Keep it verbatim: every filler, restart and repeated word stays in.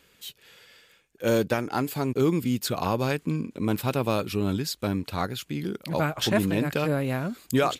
Ich äh, dann anfangen irgendwie zu arbeiten. Mein Vater war Journalist beim Tagesspiegel, auch war Chefredakteur, ja. Ja,